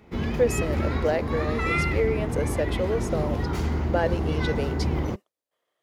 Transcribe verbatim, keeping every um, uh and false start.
percent of black girls experience a sexual assault by the age of eighteen.